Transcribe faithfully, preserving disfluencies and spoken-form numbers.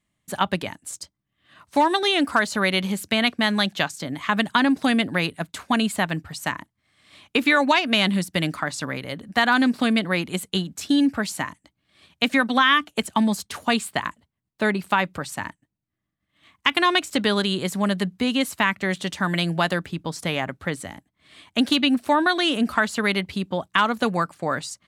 is up against. Formerly incarcerated Hispanic men like Justin have an unemployment rate of twenty-seven percent. If you're a white man who's been incarcerated, that unemployment rate is eighteen percent. If you're Black, it's almost twice that, thirty-five percent. Economic stability is one of the biggest factors determining whether people stay out of prison. And keeping formerly incarcerated people out of the workforce